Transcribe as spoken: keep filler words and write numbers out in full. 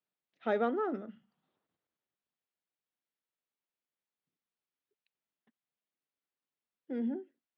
Hayvanlar mı? Hı hı.